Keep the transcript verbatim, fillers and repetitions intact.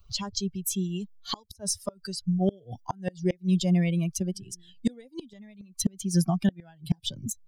ChatGPT helps us focus more on those revenue generating activities. Mm. Your revenue generating activities is not going to be writing captions.